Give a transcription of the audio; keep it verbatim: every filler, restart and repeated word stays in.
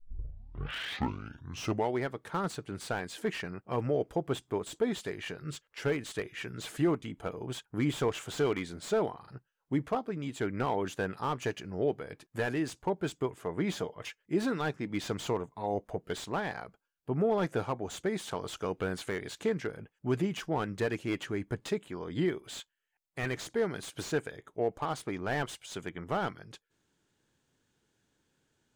So while we have a concept in science fiction of more purpose-built space stations, trade stations, fuel depots, resource facilities, and so on, we probably need to acknowledge that an object in orbit that is purpose-built for research isn't likely to be some sort of all-purpose lab, but more like the Hubble Space Telescope and its various kindred, with each one dedicated to a particular use, an experiment-specific or possibly lab-specific environment.